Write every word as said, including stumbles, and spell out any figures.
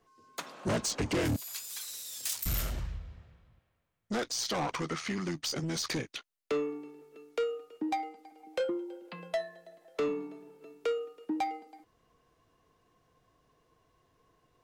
Let's begin. Let's start with a few loops in this kit.